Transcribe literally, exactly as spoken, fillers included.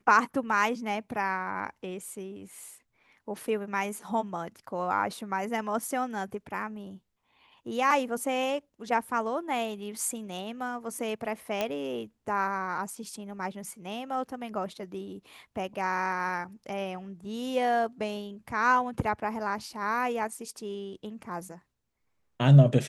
parto mais, né, para esses o filme mais romântico, eu acho mais emocionante para mim. E aí, você já falou, né, de cinema, você prefere estar assistindo mais no cinema ou também gosta de pegar é, um dia bem calmo, tirar para relaxar e assistir em casa? Ah, não, eu